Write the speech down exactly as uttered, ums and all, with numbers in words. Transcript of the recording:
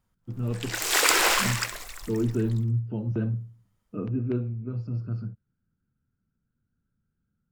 Guten Abend. Da ist er im Fernsehen. Äh, wie, wie, wie hast du das gesagt?